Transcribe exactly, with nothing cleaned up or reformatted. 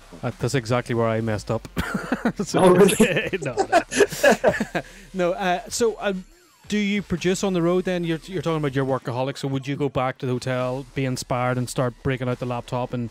Uh, that's exactly where I messed up. so oh, really? no, no. no uh, so, um, do you produce on the road then? You're, you're talking about your workaholic, so would you go back to the hotel, be inspired and start breaking out the laptop and